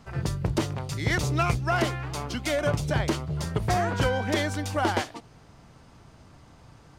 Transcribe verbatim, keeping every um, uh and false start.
It's not right to get uptight, to fold your hands and cry.